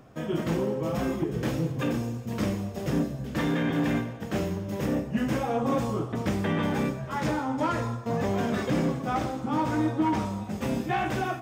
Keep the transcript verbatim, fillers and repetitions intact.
Just nobody else. You got a husband, I got a wife. Stop talking and doing. That's up.